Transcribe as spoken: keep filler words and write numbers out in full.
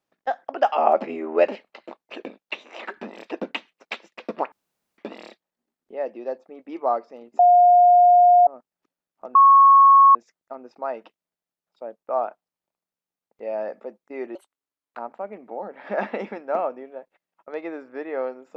I'm gonna argue you with. Yeah, dude, that's me beatboxing on this on this mic. So I thought. Yeah, but dude, I'm fucking bored. I don't even know, dude. I'm making this video and it's